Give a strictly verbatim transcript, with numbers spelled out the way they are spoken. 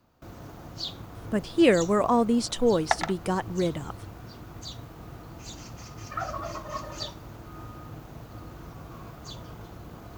But here were all these toys to be got rid of.